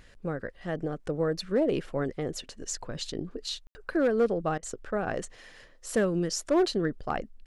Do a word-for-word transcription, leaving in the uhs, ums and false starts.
Margaret had not the words ready for an answer to this question, which took her a little by surprise, so Miss Thornton replied,